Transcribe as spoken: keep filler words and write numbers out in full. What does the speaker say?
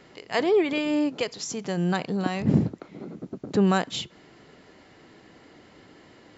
I didn't really get to see the nightlife too much